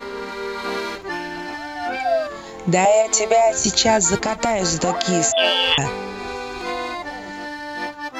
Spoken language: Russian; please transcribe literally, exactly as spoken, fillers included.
Да я тебя сейчас закатаю за такие с***.